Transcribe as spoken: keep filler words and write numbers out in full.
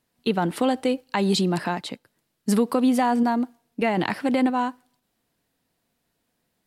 Ivan Folety a Jiří Macháček. Zvukový záznam Gajana Achvedenová.